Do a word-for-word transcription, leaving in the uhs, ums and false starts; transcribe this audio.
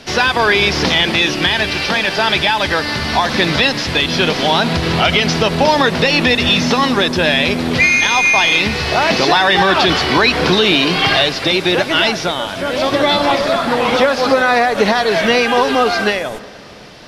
Savarese and his manager trainer Tommy Gallagher are convinced they should have won against the former David Izonrite, now fighting to Larry Merchant's great glee as David Izon. Just when I had, had his name almost nailed.